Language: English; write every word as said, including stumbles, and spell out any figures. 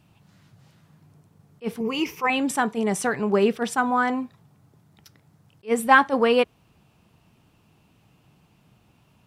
If we frame something a certain way for someone, is that the way it